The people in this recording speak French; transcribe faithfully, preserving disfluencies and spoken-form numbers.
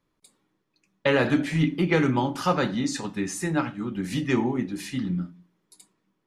Elle a depuis également travaillé sur des scénarios de vidéos et de films.